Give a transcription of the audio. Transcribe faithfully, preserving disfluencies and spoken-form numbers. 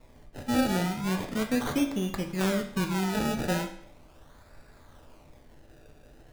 River City, the girls